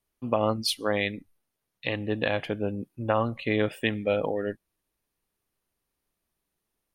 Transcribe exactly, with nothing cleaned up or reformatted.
Shaban's reign ended after the Nonque of Fimba ordered